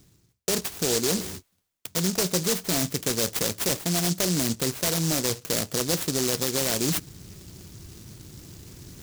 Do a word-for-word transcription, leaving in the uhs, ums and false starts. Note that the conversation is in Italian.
portfolio, ed in questa gestione che cosa c'è? C'è fondamentalmente il fare in modo che attraverso delle regolari